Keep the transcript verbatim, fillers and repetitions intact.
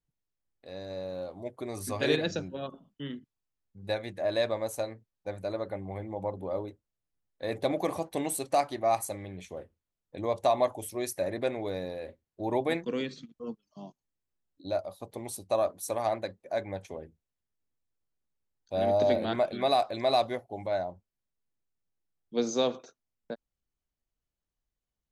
آه ممكن انت الظهير. للاسف اه مم. دافيد ألابا مثلا، دافيد ألابا كان مهم برضو قوي. انت ممكن خط النص بتاعك يبقى احسن مني شويه، اللي هو بتاع ماركوس رويس تقريبا و... وروبن. كرويس وروبن اه. لا، خط النص بتاع بصراحه عندك اجمد شويه. انا متفق معاك تمام. فالملعب الملعب يحكم بقى يا عم. بالظبط.